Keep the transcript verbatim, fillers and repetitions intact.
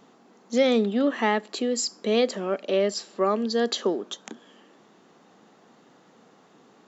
Then you have to spatter it from the toad.